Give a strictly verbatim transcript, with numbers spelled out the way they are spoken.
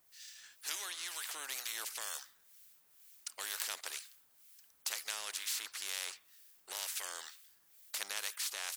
Who are you recruiting to your firm or your company? Technology, C P A, law firm, Kinetic Staff